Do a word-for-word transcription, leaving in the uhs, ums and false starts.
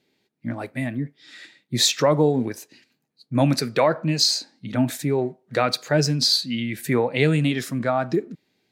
You're like, man, you you struggle with moments of darkness. You don't feel God's presence. You feel alienated from God.